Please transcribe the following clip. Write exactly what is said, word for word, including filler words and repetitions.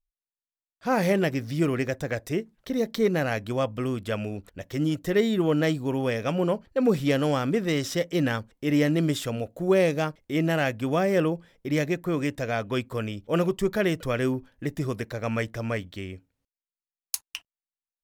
Haha hena gĩthiũrũrĩ gatagatĩ kĩrĩa kĩna rangi wa blue njamu na kĩnyitĩrĩirwo na igũrũ wega mũno nĩ mũhiano wa mĩthece ĩna ĩrĩa nĩ mĩcomoku wega ĩna rangi wa yellow ĩrĩa Gĩkũyũ gĩtaga ngoikoni, ona gũtuĩka rĩtwa rĩu rĩtihũthĩkaga maita maingĩ.